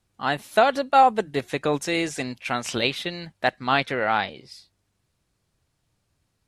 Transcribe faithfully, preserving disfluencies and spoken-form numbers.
I thought about the difficulties in translation that might arise.